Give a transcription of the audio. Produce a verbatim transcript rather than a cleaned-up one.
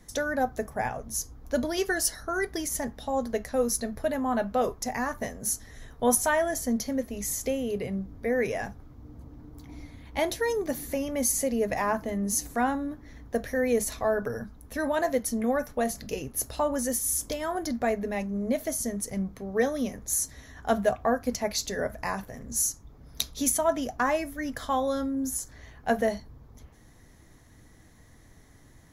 stirred up the crowds. The believers hurriedly sent Paul to the coast and put him on a boat to Athens, while Silas and Timothy stayed in Berea. Entering the famous city of Athens from the Piraeus harbor, through one of its northwest gates, Paul was astounded by the magnificence and brilliance of the architecture of Athens. He saw the ivory columns of the